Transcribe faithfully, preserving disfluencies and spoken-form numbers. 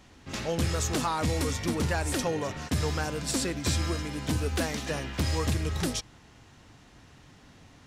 Only mess with high rollers, do what daddy told her. No matter the city, she with me to do the thing thing. Working the coochie.